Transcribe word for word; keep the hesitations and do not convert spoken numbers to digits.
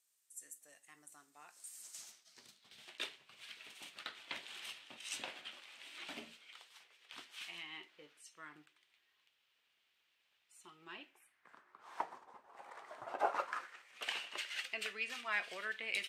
This is the Amazon box. And it's from Song Mics. And the reason why I ordered it is